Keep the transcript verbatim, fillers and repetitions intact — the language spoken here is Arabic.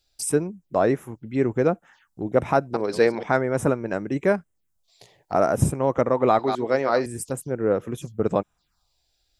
السن ضعيف وكبير وكده، وجاب حد زي محامي مثلا من امريكا على اساس ان هو كان راجل عجوز وغني وعايز يستثمر فلوسه في بريطانيا.